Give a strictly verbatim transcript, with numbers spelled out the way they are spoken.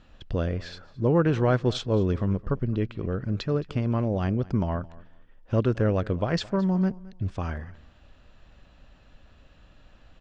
place, lowered his rifle slowly from the perpendicular until it came on a line with the mark, held it there like a vise for a moment, and fired.